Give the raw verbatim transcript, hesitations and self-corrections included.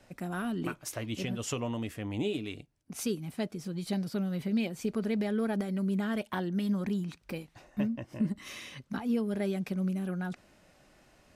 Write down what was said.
ai cavalli. Ma stai dicendo eh, solo nomi femminili? Sì, in effetti sto dicendo solo nomi femminili, si potrebbe allora denominare almeno Rilke, ma io vorrei anche nominare un altro